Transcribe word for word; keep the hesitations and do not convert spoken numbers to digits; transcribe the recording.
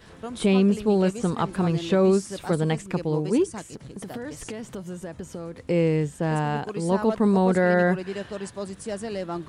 James will list some upcoming shows for the next couple of weeks. The first guest of this episode is uh, local promoter